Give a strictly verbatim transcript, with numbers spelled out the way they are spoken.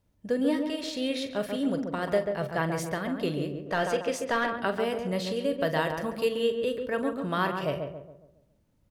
दुनिया के शीर्ष अफीम उत्पादक अफगानिस्तान के लिए ताजिकिस्तान अवैध नशीले पदार्थों के लिए एक प्रमुख मार्ग है।